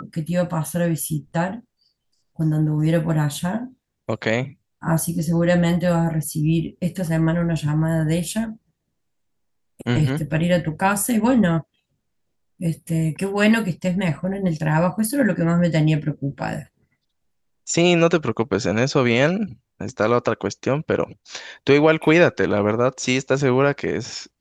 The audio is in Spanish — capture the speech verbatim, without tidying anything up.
que te iba a pasar a visitar cuando anduviera por allá. Ok. Así que seguramente vas a recibir esta semana una llamada de ella, Ujú. este, para ir a tu casa. Y bueno, este, qué bueno que estés mejor en el trabajo. Eso era lo que más me tenía preocupada. Sí, no te preocupes, en eso bien. Está la otra cuestión, pero tú igual cuídate, la verdad, sí estás segura que es